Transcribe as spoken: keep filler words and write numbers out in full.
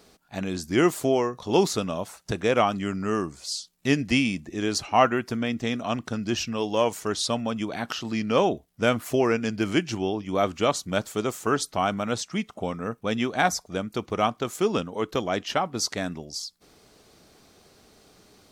and is therefore close enough to get on your nerves. Indeed, it is harder to maintain unconditional love for someone you actually know than for an individual you have just met for the first time on a street corner when you ask them to put on tefillin or to light Shabbos candles.